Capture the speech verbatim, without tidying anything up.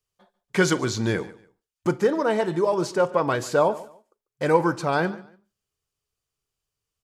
because it was new. But then when I had to do all this stuff by myself, and over time,